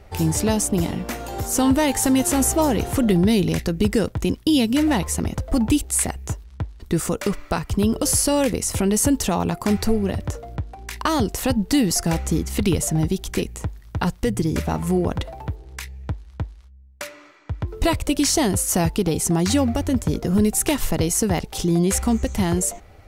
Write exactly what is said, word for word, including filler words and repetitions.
Lösningar. Som verksamhetsansvarig får du möjlighet att bygga upp din egen verksamhet på ditt sätt. Du får uppbackning och service från det centrala kontoret. Allt för att du ska ha tid för det som är viktigt, att bedriva vård. Praktikertjänst söker dig som har jobbat en tid och hunnit skaffa dig såväl klinisk kompetens